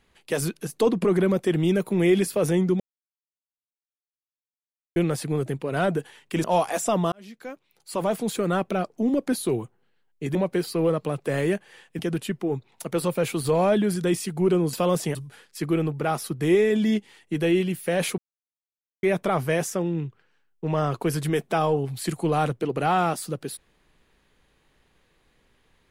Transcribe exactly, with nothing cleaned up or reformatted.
Que as, todo o programa termina com eles fazendo uma... na segunda temporada, que eles, ó, essa mágica só vai funcionar pra uma pessoa. E tem uma pessoa na plateia, que é do tipo, a pessoa fecha os olhos e daí segura nos, falam assim, segura no braço dele, e daí ele fecha o e atravessa um, uma coisa de metal circular pelo braço da pessoa.